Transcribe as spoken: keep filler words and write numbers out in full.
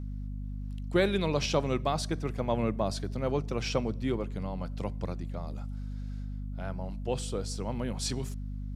Quelli non lasciavano il basket perché amavano il basket. Noi a volte lasciamo Dio perché no, ma è troppo radicale. Eh, ma non posso essere, mamma, io non si può